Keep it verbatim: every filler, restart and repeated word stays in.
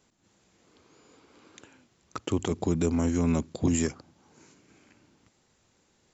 кто такой домовенок кузя